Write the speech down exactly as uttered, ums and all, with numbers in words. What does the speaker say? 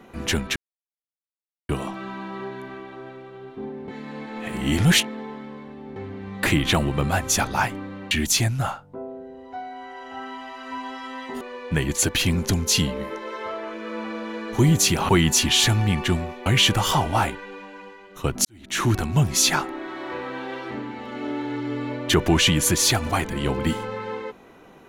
正这没了，可以让我们慢下来时间呢、啊？那一次屏东际遇，回忆起回忆起生命中儿时的好爱和最初的梦想。这不是一次向外的游历，